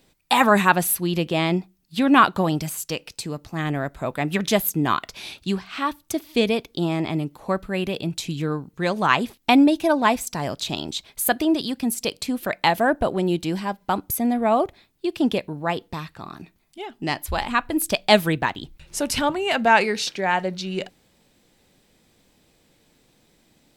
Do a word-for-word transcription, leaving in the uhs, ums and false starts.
ever have a suite again, you're not going to stick to a plan or a program. You're just not. You have to fit it in and incorporate it into your real life and make it a lifestyle change, something that you can stick to forever, but when you do have bumps in the road, you can get right back on. Yeah. And that's what happens to everybody. So tell me about your strategy.